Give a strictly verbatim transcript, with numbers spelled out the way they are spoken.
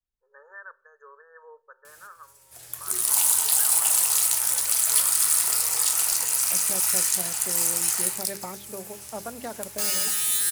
नहीं यार, अपने जो भी वो बंदे हैं ना, हम अच्छा अच्छा अच्छा, तो ये सारे पांच लोगों अपन क्या करते हैं भाई,